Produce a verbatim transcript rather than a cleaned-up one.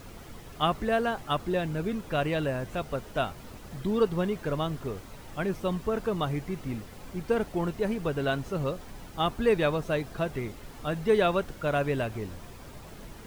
आपल्याला आपल्या नवीन कार्यालयाचा पत्ता, दूरध्वनी क्रमांक आणि संपर्क माहितीतील इतर कोणत्याही बदलांसह आपले व्यावसायिक खाते अद्ययावत करावे लागेल.